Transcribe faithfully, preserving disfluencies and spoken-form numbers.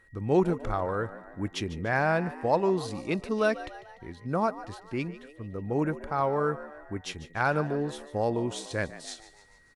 The motive power, which in man follows the intellect, is not distinct from the motive power, which in animals follows sense.